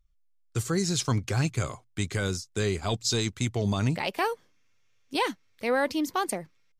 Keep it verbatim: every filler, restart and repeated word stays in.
The phrase is from Geico because they help save people money. Geico? Yeah, they were our team sponsor.